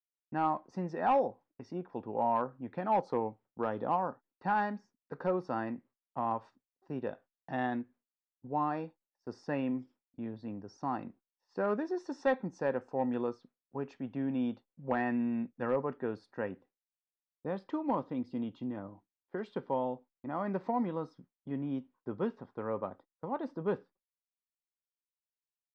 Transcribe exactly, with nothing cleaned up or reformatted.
Now, since L is equal to R, you can also write R times the cosine of theta, and Y is the same using the sine. So this is the second set of formulas which we do need when the robot goes straight. There's two more things you need to know. First of all, you know, in the formulas you need the width of the robot. So what is the width?